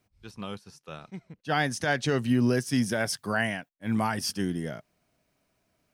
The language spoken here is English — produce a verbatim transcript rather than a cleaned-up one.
Just noticed that. Giant statue of Ulysses S. Grant in my studio.